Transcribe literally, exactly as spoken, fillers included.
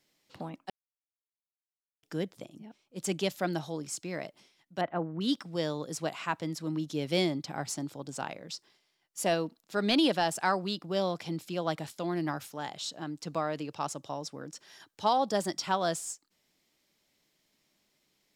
point. Good thing. Yep. It's a gift from the Holy Spirit. But a weak will is what happens when we give in to our sinful desires. So for many of us, our weak will can feel like a thorn in our flesh, um, to borrow the Apostle Paul's words. Paul doesn't tell us